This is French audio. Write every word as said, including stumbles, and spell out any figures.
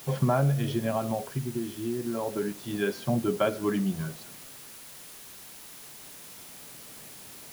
Hoffman est généralement privilégié lors de l'utilisation de bases volumineuses.